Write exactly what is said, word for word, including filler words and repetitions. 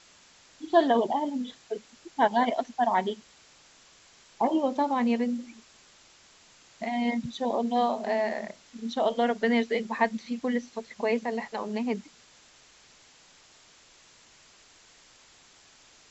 خصوصا لو الاهل مش كويسين فده هيأثر عليك. ايوه طبعا يا بنتي. آه ان شاء الله، آه ان شاء الله ربنا يرزقك بحد فيه كل الصفات الكويسه اللي احنا قلناها دي.